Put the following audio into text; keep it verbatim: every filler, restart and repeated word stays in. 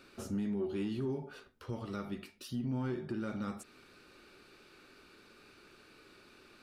Memorejo por la viktimoj de la nacia.